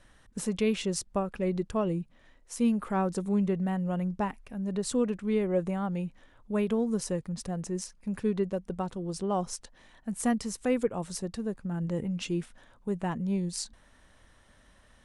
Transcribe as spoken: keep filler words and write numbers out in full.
The sagacious Barclay de Tolly, seeing crowds of wounded men running back and the disordered rear of the army, weighed all the circumstances, concluded that the battle was lost, and sent his favourite officer to the commander-in-chief with that news.